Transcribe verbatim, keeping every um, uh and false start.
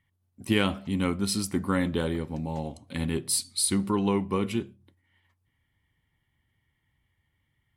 Yeah, you know, this is the granddaddy of them all, and it's super low budget.